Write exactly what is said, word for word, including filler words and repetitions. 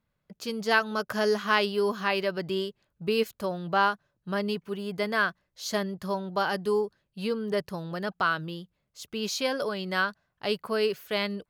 ꯆꯤꯟꯖꯥꯛ ꯃꯈꯜ ꯍꯥꯏꯌꯨ ꯍꯥꯏꯔꯕꯗꯤ ꯕꯤꯐ ꯊꯣꯡꯕ, ꯃꯅꯤꯄꯨꯔꯤꯗꯅ ꯁꯟ ꯊꯣꯡꯕ ꯑꯗꯨ ꯌꯨꯝꯗ ꯊꯣꯡꯕꯅ ꯄꯥꯝꯃꯤ, ꯁ꯭ꯄꯤꯁꯦꯜ ꯑꯣꯏꯅ ꯑꯩꯈꯣꯏ ꯐ꯭ꯔꯦꯟ